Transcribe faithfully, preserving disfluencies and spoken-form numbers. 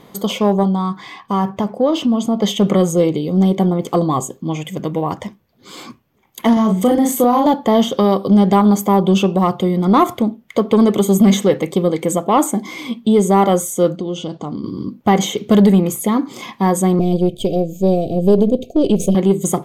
розташована. А також можна знати, що Бразилію, в неї там навіть алмази можуть видобувати. Венесуела теж недавно стала дуже багатою на нафту, тобто вони просто знайшли такі великі запаси, і зараз дуже там перші, передові місця займають в видобутку і взагалі в запасі.